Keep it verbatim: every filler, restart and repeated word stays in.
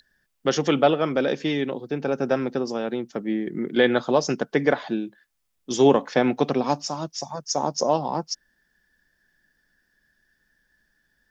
بشوف البلغم بلاقي فيه نقطتين ثلاثه دم كده صغيرين، فبي... لان خلاص انت بتجرح ال- زورك، فاهم، من كتر العطس، عطس عطس عطس اه عطس.